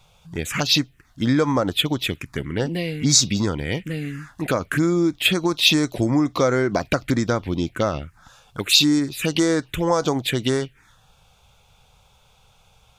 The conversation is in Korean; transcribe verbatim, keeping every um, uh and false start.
예, 사십일 년 만에 최고치였기 때문에 네. 이십이 년에 네. 그러니까 그 최고치의 고물가를 맞닥뜨리다 보니까 역시 세계 통화 정책의